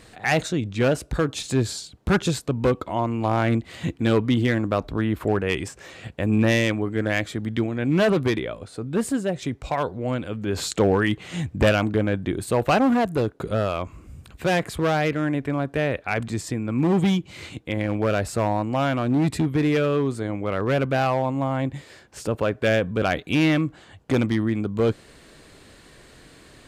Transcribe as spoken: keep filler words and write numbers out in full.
I actually just purchased this, purchased the book online, and it'll be here in about three, four days. And then we're going to actually be doing another video. So this is actually part one of this story that I'm going to do. So if I don't have the uh, facts right or anything like that, I've just seen the movie and what I saw online on YouTube videos and what I read about online, stuff like that. But I am going to be reading the book.